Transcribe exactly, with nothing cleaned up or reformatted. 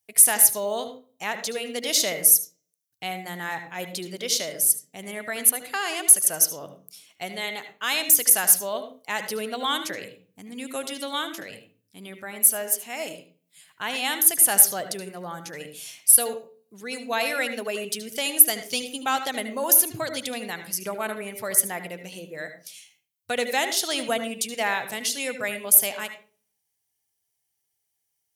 successful at doing the dishes. And then I, I do the dishes. And then your brain's like, oh, I am successful. And then I am successful at doing the laundry. And then you go do the laundry. And your brain says, hey, I am successful at doing the laundry. So rewiring the way you do things, then thinking about them, and most importantly doing them, because you don't want to reinforce a negative behavior. But eventually when you do that, eventually your brain will say, I